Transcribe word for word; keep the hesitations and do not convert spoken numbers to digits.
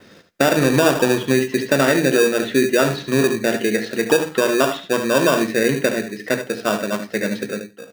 Pärnu maanteemus mõistis täna ennelõunal süüdi Ants Nurmbergi, kes oli kohtu all lapsporno omamise ja internetis kättesaadavaks tegemise tõttu.